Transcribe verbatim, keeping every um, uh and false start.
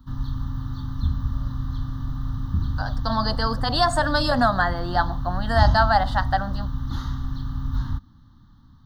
Como que te gustaría ser medio nómade, digamos, como ir de acá para allá, estar un tiempo